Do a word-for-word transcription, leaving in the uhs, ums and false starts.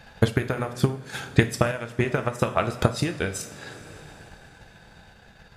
später noch zu. Jetzt zwei Jahre später, was da auch alles passiert ist.